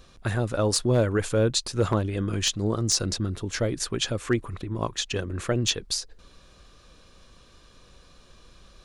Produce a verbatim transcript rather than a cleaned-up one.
I have elsewhere referred to the highly emotional and sentimental traits which have frequently marked German friendships.